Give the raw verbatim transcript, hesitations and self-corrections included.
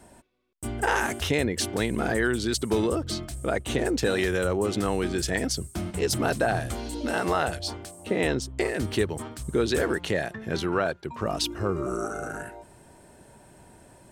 I can't explain my irresistible looks, but I can tell you that I wasn't always this handsome. It's my diet, nine lives, cans, and kibble, because every cat has a right to prosper.